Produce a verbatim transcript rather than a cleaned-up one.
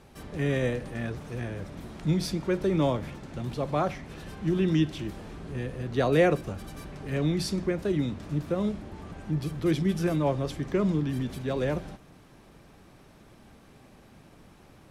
é, é, é um vírgula cinquenta e nove, estamos abaixo, e o limite é, de alerta é um vírgula cinquenta e um. Então, em dois mil e dezenove, nós ficamos no limite de alerta,